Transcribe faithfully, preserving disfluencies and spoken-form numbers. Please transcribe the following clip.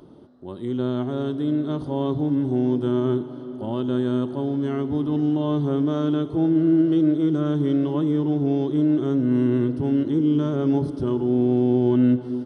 وإلى عاد أخاهم هودا قال يا قوم اعبدوا الله ما لكم من إله غيره إن أنتم إلا مفترون